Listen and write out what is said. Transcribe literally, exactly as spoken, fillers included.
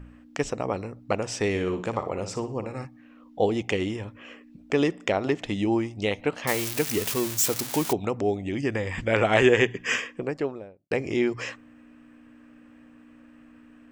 Cái sau đó bà nó bà nó xìu cái mặt bà nó xuống và nó nói ủa gì kỳ vậy? Cái clip cả clip thì vui, nhạc rất hay, rất dễ thương, sao tôi cuối cùng nó buồn dữ vậy nè, đại loại vậy. Nói chung là đáng yêu.